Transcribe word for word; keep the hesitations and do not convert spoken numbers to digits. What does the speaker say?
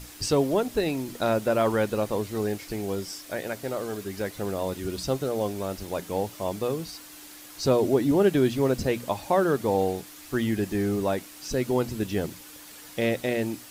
So one thing uh, that I read that I thought was really interesting was, and I cannot remember the exact terminology, but it's something along the lines of like goal combos. So what you want to do is you want to take a harder goal for you to do, like say go into the gym, and, and